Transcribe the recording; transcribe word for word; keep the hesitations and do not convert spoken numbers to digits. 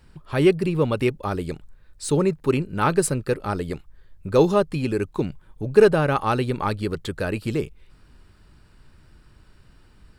ஹயக்ரீவ மதேப் ஆலயம், சோனித்புரின் நாகசங்கர் ஆலயம், கவுஹாத்தியில் இருக்கும் உக்ரதாரா ஆலயம் ஆகியவற்றுக்கு அருகிலே